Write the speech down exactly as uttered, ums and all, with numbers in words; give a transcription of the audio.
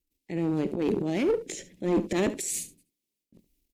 And I'm like, wait, what? Like, that's